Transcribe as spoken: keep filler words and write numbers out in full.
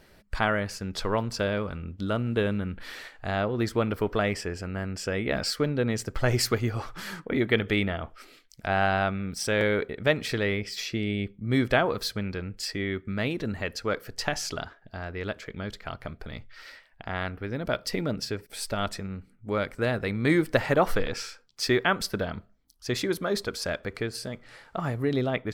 Paris and Toronto and London and uh, all these wonderful places, and then say, yeah, Swindon is the place where you're where you're going to be now. Um, so eventually she moved out of Swindon to Maidenhead to work for Tesla, uh, the electric motor car company. And within about two months of starting work there, they moved the head office to Amsterdam. So she was most upset because saying, oh, I really like this